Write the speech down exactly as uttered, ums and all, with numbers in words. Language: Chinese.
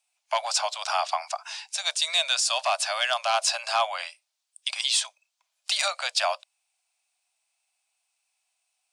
包括操作它的方法，这个精炼的手法才会让大家称它为一个艺术。第二个角度，